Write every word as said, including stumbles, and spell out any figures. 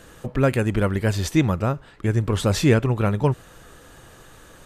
όπλα και αντιπυραυλικά συστήματα για την προστασία των Ουκρανικών